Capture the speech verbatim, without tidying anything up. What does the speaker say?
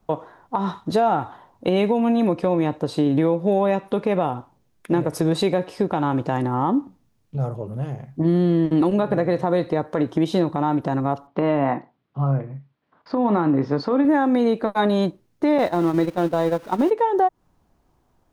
あ、じゃあ、英語にも興味あったし、両方やっとけば、なんかえ潰しが効くかな、みたいな。なるほどね。うーん、音楽だけで食べるとやっぱり厳しいのかな、みたいなのがあって、はい。そうなんですよ。それでアメリカに行って、あの、アメリカの大学、アメリカの大